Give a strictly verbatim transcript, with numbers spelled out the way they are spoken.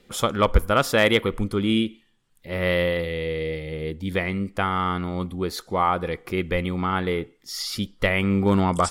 Lopez dalla serie, a quel punto lì eh, diventano due squadre che bene o male si tengono abbastanza